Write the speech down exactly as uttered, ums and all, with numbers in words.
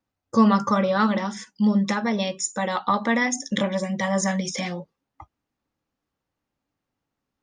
Com a coreògraf muntà ballets per a òperes representades al Liceu.